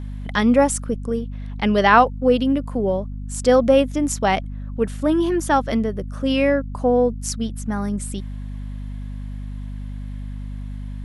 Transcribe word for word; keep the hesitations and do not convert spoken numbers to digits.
undressed quickly, and without waiting to cool, still bathed in sweat, would fling himself into the clear, cold, sweet-smelling sea.